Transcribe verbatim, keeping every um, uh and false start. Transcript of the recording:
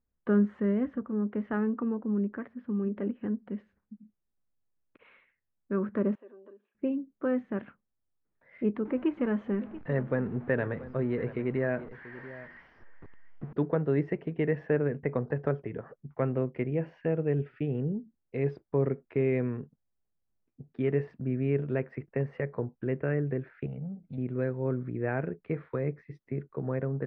Entonces, eso, como que saben cómo comunicarse, son muy inteligentes. Me gustaría ser un delfín, puede ser. ¿Y tú qué quisieras ser? Eh, bueno, espérame. Oye, es que quería. Tú cuando dices que quieres ser, de- te contesto al tiro. Cuando querías ser delfín es porque mm, quieres vivir la existencia completa del delfín y luego olvidar qué fue existir como era un